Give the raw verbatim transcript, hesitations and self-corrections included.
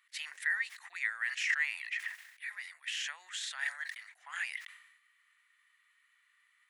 It seemed very queer and strange. Everything was so silent and quiet.